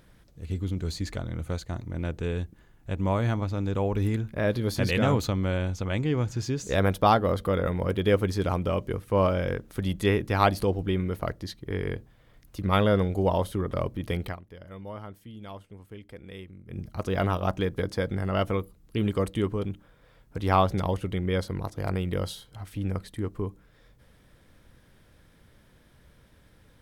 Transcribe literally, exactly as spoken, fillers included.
jeg kan ikke huske, om det var sidste gang eller første gang, men at, øh, at Møje, han var sådan lidt over det hele. Ja, det var sidste gang. Han ender jo som, øh, som angriber til sidst. Ja, man sparker også godt af Møje. Det er derfor, de sætter ham derop, jo. For, øh, fordi det, det har de store problemer med, faktisk. Øh, de mangler nogle gode afslutter deroppe i den kamp der. Møje har en fin afslutning for feltkanten af, men Adrian har ret let ved at tage den. Han har i hvert fald rimelig godt styr på den. Og de har også en afslutning mere, som Adrian egentlig også har fint nok styr på.